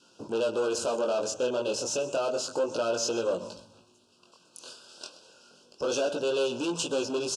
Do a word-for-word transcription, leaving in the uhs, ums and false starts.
Vereadores favoráveis permaneçam sentados, contrários se levantam. Projeto de Lei vinte, dois mil e